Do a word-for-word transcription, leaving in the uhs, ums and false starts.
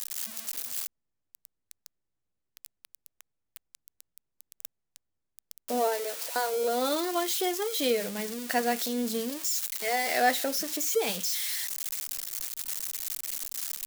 Olha, a lã eu acho exagero, mas um casaquinho jeans é, eu acho que é o suficiente.